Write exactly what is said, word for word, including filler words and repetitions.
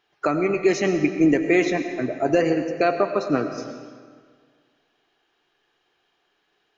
communication between the patient and other healthcare professionals.